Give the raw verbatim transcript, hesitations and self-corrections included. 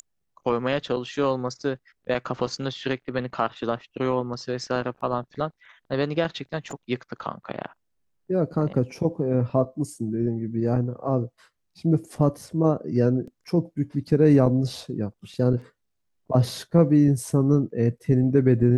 koymaya çalışıyor olması veya kafasında sürekli beni karşılaştırıyor olması vesaire falan filan. Yani beni gerçekten çok yıktı kanka ya. Ya Yani, kanka çok e, haklısın dediğim gibi yani abi. Şimdi Fatma yani çok büyük bir kere yanlış yapmış. Yani başka bir insanın e, teninde bedeninde